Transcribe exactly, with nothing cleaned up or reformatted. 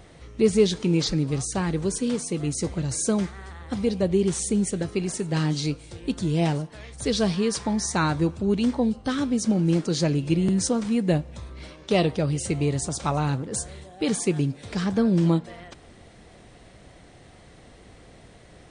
Desejo que neste aniversário você receba em seu coração a verdadeira essência da felicidade e que ela seja responsável por incontáveis momentos de alegria em sua vida. Quero que ao receber essas palavras, perceba em cada uma